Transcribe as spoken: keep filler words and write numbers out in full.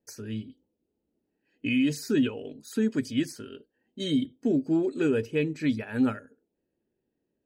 此矣。于四勇虽不及此，亦不孤乐天之言耳。